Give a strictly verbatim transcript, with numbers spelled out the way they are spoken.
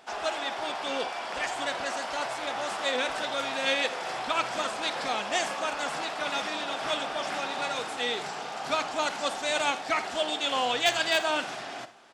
Prvi put u dresu reprezentacije Bosne i Hercegovine. Kakva slika, nestvarna slika na Bilinom polju, poštovani gledalci. Kakva atmosfera, kakvo ludilo. jedan jedan.